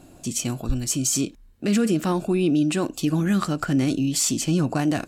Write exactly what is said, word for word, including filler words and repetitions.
洗钱活动的信息。梅州警方呼吁民众提供任何可能与洗钱有关的